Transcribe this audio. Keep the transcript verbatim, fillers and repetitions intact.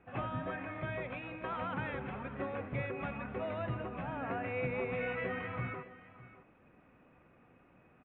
सावन महीना है भक्तों के मन को लुभाए।